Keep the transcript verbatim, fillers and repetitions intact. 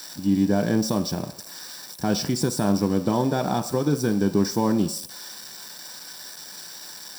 گیری در انسان شود. تشخیص سندرم داون در افراد زنده دشوار نیست.